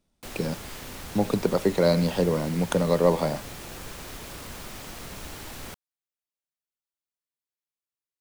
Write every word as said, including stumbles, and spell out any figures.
كده. ممكن تبقى فكرة يعني حلوة، يعني ممكن اجربها يعني.